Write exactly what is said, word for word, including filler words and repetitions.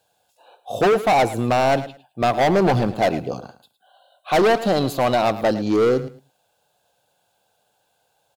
خوف از مرگ مقام مهمتری دارد. حیات انسان اولیه